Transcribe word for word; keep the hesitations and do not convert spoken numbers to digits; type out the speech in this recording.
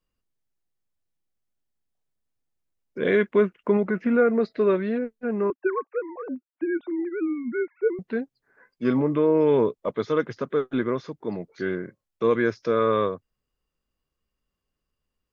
Eh, pues como que sí la armas todavía, no te va tan mal, tienes un nivel decente. Y el mundo, a pesar de que está peligroso, como que todavía está